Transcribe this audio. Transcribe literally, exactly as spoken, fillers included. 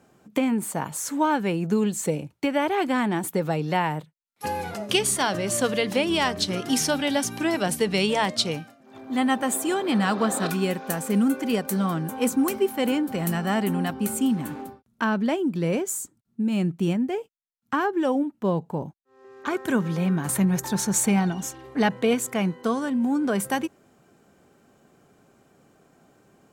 tensa, suave y dulce. Te dará ganas de bailar. ¿Qué sabes sobre el V I H y sobre las pruebas de V I H? La natación en aguas abiertas en un triatlón es muy diferente a nadar en una piscina. ¿Habla inglés? ¿Me entiende? Hablo un poco. Hay problemas en nuestros océanos. La pesca en todo el mundo está